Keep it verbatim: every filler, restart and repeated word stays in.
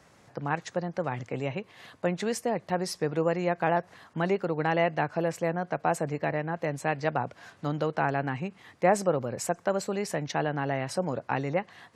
मार्चपर्यंत वाढ केली आहे। पंचवीस ते अठ्ठावीस फेब्रुवारी या काळात मलिक रुग्णालयात दाखल असल्याने तपास अधिकाऱ्यांना त्यांचा जबाब नोंदवता आला नाही। त्याचबरोबर सक्तवसुली संचालनालयासमोर आलेल्या